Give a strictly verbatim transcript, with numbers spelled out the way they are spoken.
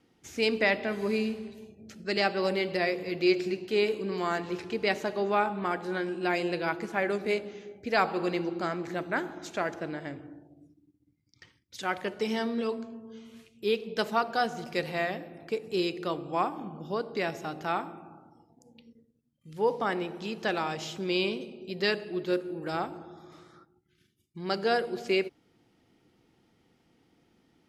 Same pattern वही, पहले आप लोगों ने डेट लिख के, उन्वान लिख के पैसा कौवा मार्जिन लाइन लगा के साइडों पे, फिर आप लोगों ने वो काम लिखना अपना स्टार्ट करना है। स्टार्ट करते हैं हम लोग। एक दफ़ा का जिक्र है कि एक कौवा बहुत प्यासा था, वो पानी की तलाश में इधर उधर उड़ा, मगर उसे